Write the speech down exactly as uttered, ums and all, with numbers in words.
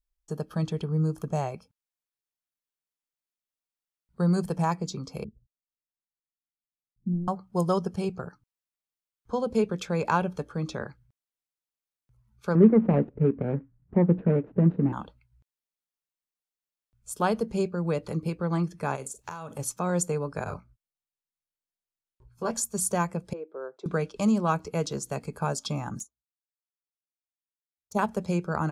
to the printer to remove the bag. Remove the packaging tape. Now we'll load the paper. Pull the paper tray out of the printer. For legal-size paper, pull the tray extension out. Slide the paper width and paper length guides out as far as they will go. Flex the stack of paper to break any locked edges that could cause jams. Tap the paper on